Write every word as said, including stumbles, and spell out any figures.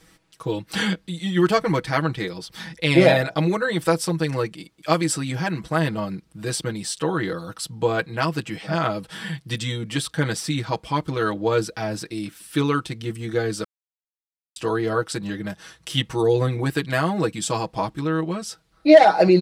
Cool. You were talking about Tavern Tales, and yeah. I'm wondering if that's something like, obviously you hadn't planned on this many story arcs, but now that you have, did you just kind of see how popular it was as a filler to give you guys story arcs, and you're going to keep rolling with it now? Like, you saw how popular it was? Yeah, I mean,